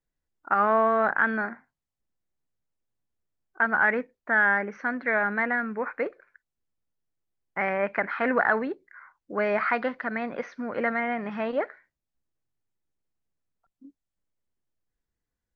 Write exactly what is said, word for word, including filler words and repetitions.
اه انا انا قريت آه، لساندرا مالان بوحبي. آه كان حلو قوي. وحاجة كمان اسمه إلى ما لا نهاية.